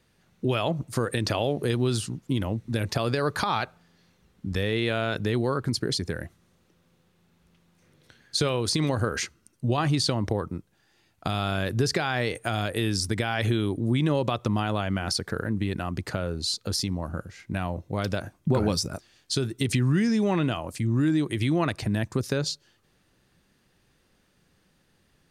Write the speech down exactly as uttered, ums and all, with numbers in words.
Well, for until it was, you know, until they were caught, they uh, they were a conspiracy theory. So Seymour Hersh, why he's so important. Uh, this guy uh, is the guy who we know about the My Lai massacre in Vietnam because of Seymour Hersh. Now, why that? What was that? So if you really want to know, if you really, if you want to connect with this,